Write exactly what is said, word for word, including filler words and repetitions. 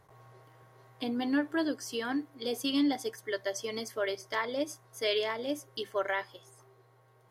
En menor producción le siguen las explotaciones forestales, cereales y forrajes.